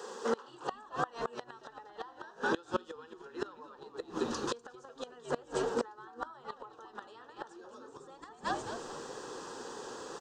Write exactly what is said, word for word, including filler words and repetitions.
Melissa María Elena Tacarelana. Yo soy Giovanni Florida Aguavaliente. Y estamos aquí en el set grabando en el cuarto de Mariana, las mismas escenas.